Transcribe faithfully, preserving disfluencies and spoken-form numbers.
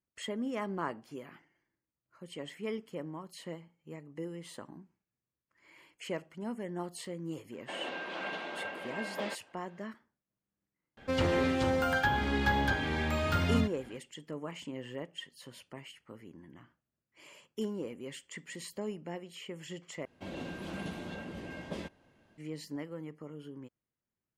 Przemija magia, chociaż wielkie moce jak były są. W sierpniowe noce nie wiesz, czy gwiazda spada i nie wiesz, czy to właśnie rzecz, co spaść powinna. I nie wiesz, czy przystoi bawić się w życzenie gwiezdnego nieporozumienia.